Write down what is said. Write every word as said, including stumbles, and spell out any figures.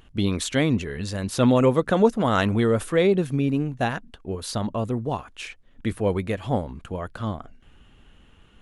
Being strangers and somewhat overcome with wine, we are afraid of meeting that or some other watch before we get home to our khan.